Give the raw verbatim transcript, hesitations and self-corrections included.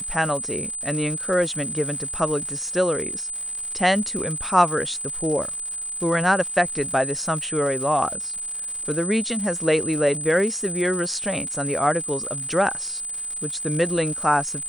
penalty and the encouragement given to public distilleries tend to impoverish the poor, who are not affected by the sumptuary laws, for the regent has lately laid very severe restraints on the articles of dress which the middling class of